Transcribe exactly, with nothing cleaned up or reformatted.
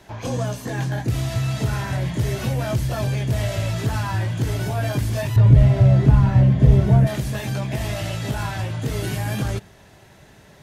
Who else got a like you? Who else throw it back like you? What else make them act like you? What else make them act like you? Yeah, I know.